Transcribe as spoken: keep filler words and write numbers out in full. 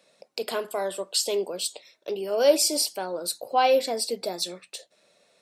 The campfires were extinguished, and the oasis fell as quiet as the desert.